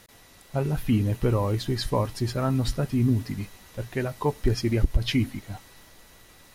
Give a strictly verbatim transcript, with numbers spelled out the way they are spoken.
Alla fine però i suoi sforzi saranno stati inutili, perché la coppia si riappacifica.